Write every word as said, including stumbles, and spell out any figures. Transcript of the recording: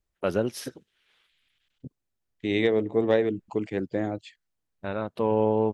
Puzzles. ठीक है, बिल्कुल भाई, बिल्कुल खेलते हैं आज। है ना? तो